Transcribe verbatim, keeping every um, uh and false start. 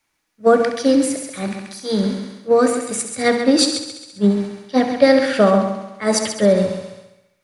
Watkins and Keene was established with capital from Astbury.